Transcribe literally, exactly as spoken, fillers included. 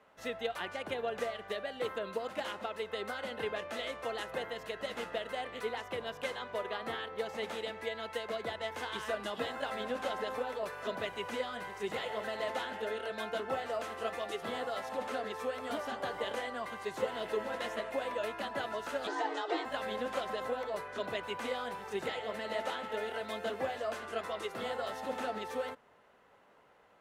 Sitio al que hay que volver, te ve lizo en Boca, Pablito y Mar en River Plate, por las veces que te vi perder y las que nos quedan por ganar. Yo seguiré en pie, no te voy a dejar. Y son noventa minutos de juego, competición. Si caigo me levanto y remonto el vuelo, rompo mis miedos, cumplo mis sueños, salto al terreno. Si sueno tú mueves el cuello y cantamos todos. Y son noventa minutos de juego, competición. Si caigo me levanto y remonto el vuelo, rompo mis miedos, cumplo mis sueños.